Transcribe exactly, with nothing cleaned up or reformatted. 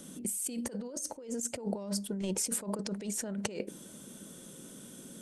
cita duas coisas que eu gosto nele, se for o que eu tô pensando, que